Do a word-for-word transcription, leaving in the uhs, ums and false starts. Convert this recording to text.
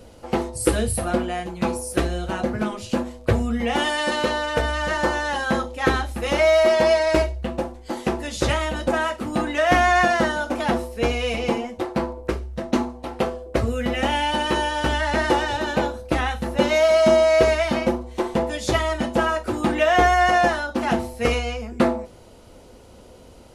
Ce soir la nuit sera blanche, couleur café, que j'aime ta couleur café, couleur café, que j'aime ta couleur café.